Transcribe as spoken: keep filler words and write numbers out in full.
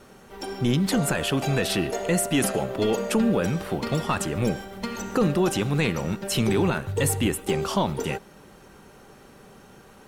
您正在收听的是 S B S 广播中文普通话节目，更多节目内容请浏览 s b s 点 com 点。